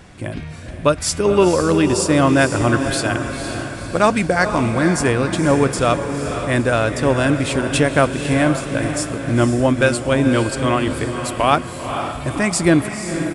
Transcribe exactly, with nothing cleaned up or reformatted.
weekend. But still a little early to say on that one hundred percent. But I'll be back on Wednesday, let you know what's up. And uh, until then, be sure to check out the cams. That's the number one best way to know what's going on in your favorite spot. And thanks again for